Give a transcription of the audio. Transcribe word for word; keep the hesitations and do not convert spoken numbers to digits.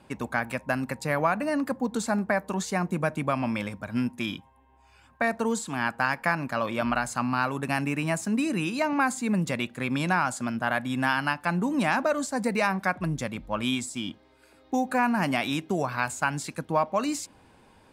itu kaget dan kecewa dengan keputusan Petrus yang tiba-tiba memilih berhenti. Petrus mengatakan kalau ia merasa malu dengan dirinya sendiri yang masih menjadi kriminal, sementara Dina anak kandungnya baru saja diangkat menjadi polisi. Bukan hanya itu, Hasan si ketua polisi